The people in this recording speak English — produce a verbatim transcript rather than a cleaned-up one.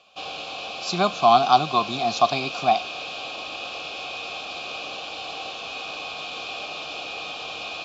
cereal prawn, aloo gobi, and salted egg crab.